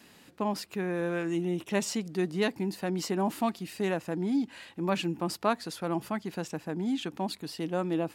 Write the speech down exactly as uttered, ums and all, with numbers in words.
Je pense qu'il est classique de dire qu'une famille, c'est l'enfant qui fait la famille. Et moi, je ne pense pas que ce soit l'enfant qui fasse la famille. Je pense que c'est l'homme et la